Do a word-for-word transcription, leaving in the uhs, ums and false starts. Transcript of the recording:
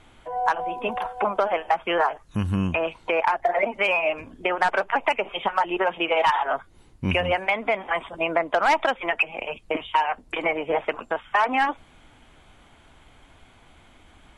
a los distintos puntos de la ciudad, uh-huh. este, a través de, de una propuesta que se llama Libros Liberados, uh-huh. que obviamente no es un invento nuestro, sino que este, ya viene desde hace muchos años.